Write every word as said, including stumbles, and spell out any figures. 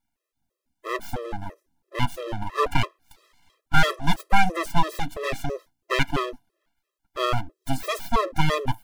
Absolutely. Absolutely. Okay. Alright, let's bring this whole situation back in. Um, does this feel good?